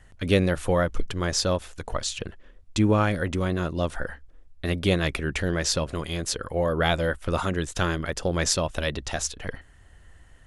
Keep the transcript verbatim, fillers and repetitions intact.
Again, therefore, I put to myself the question, do I or do I not love her? And again, I could return myself no answer, or rather, for the hundredth time, I told myself that I detested her.